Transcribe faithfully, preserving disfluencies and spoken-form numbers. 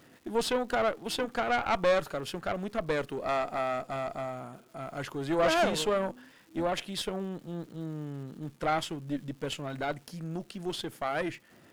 E você é um cara, você é um cara aberto, cara. Você é um cara muito aberto a, a, a, a, às coisas. Eu acho é, que isso é, eu acho que isso é um, um, um traço de, de personalidade que no que você faz